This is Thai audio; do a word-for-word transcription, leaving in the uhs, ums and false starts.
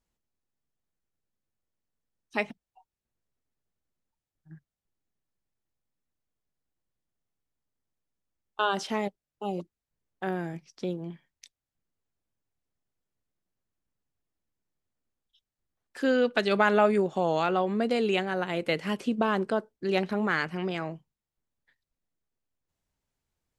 ใครอ่าใช่ใช่อ่าจริงคือปัจจุบันเราอยู่หอเราไม่ได้เลี้ยงอะไรแต่ถ้าที่บ้านก็เลี้ยงทั้งหมาทั้งแมว